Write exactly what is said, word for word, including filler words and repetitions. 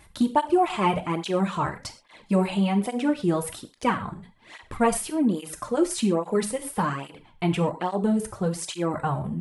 Keep up your head and your heart. Your hands and your heels keep down. Press your knees close to your horse's side and your elbows close to your own.